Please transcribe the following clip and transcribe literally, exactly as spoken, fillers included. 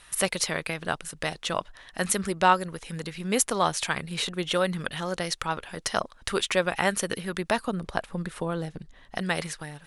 The secretary gave it up as a bad job, and simply bargained with him that if he missed the last train, he should rejoin him at Halliday's private hotel, to which Trevor answered that he would be back on the platform before eleven, and made his way out of